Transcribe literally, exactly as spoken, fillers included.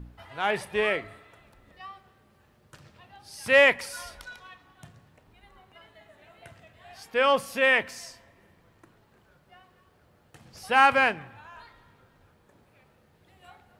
Nice dig. Six. Still six. Seven.